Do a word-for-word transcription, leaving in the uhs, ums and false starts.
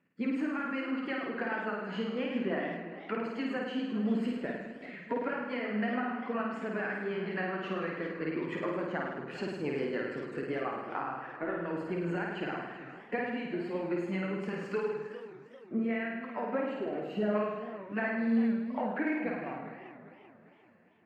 Tím jsem vám jenom chtěla ukázat, že někde prostě začít musíte. Popravdě nemám kolem sebe ani jediného člověka, který už od začátku přesně věděl, co chce dělat a rovnou s tím začal. Každý tu svou vysněnou cestu nějak obešel, šel na ní oklikama.